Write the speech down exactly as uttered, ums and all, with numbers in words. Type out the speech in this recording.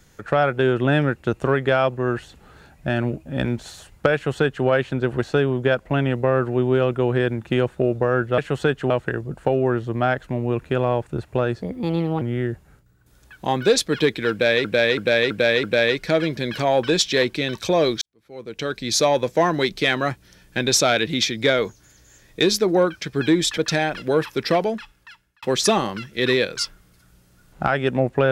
We try to do is limit it to three gobblers, and in special situations, if we see we've got plenty of birds, we will go ahead and kill four birds. Special situation off here, but four is the maximum we'll kill off this place in any one year. On this particular day, day, day, day, day, Covington called this Jake in close before the turkey saw the farm week camera and decided he should go. Is the work to produce habitat worth the trouble? For some, it is. I get more pleasure